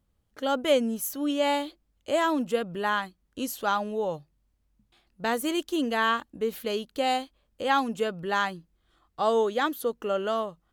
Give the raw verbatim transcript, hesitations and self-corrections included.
Klobe nisuye eyaunjuebla isuanwo. Bazilikinga befleyike eyaunjuebla. Owoyamso klolo